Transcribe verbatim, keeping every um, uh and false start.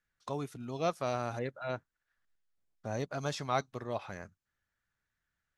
قوي في اللغة، فهيبقى فهيبقى ماشي معاك بالراحة يعني.